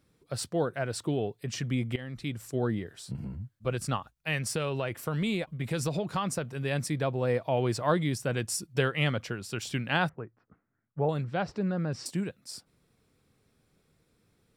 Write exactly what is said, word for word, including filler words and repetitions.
a sport at a school, it should be a guaranteed four years, mm-hmm. but it's not. And so like for me, because the whole concept in the N C double A always argues that it's they're amateurs, they're student athletes. Well, invest in them as students.